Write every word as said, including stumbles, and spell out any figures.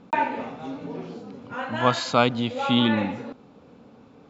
в осаде фильм